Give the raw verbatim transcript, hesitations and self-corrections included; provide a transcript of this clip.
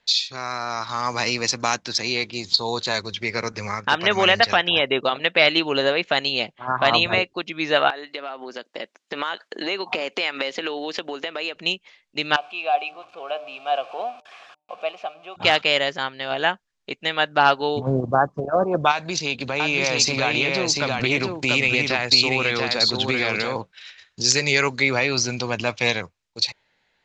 अच्छा। हाँ भाई, वैसे बात तो सही है कि सोच है, कुछ भी करो दिमाग तो हमने बोला परमानेंट था फनी चलता है। है, देखो हमने पहले ही बोला था भाई फनी है। हाँ हाँ फनी में भाई। कुछ भी सवाल जवाब हो सकता है। दिमाग देखो, कहते हैं हम वैसे लोगों से बोलते हैं भाई अपनी दिमाग की गाड़ी को थोड़ा धीमा रखो और पहले समझो क्या हाँ, कह रहा है सामने वाला, इतने मत भागो। वही बात सही है, और ये बात भी सही है कि भाई बात ये भी सही कि ऐसी भाई गाड़ी है ये जो ऐसी गाड़ी कभी है जो रुकती ही नहीं है, कभी चाहे रुकती ही सो नहीं है, रहे हो चाहे चाहे कुछ सो भी रहे कर हो रहे चाहे। हो। जिस दिन ये रुक गई भाई, उस दिन तो मतलब फिर कुछ